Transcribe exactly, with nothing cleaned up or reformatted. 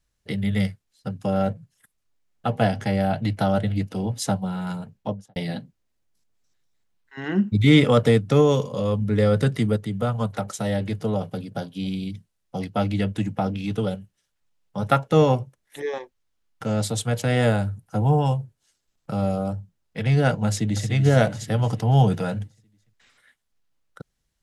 ini nih sempet apa ya kayak ditawarin gitu sama om saya. Hmm? Jadi waktu itu eh, beliau itu tiba-tiba ngontak saya gitu loh pagi-pagi, pagi-pagi jam tujuh pagi gitu kan. Ngontak tuh Iya. ke sosmed saya. Kamu eh, ini nggak masih di sini nggak? Saya mau ketemu gitu kan.